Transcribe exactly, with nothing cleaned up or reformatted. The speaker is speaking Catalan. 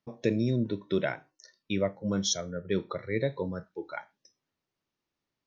Va obtenir un doctorat i va començar una breu carrera com a advocat.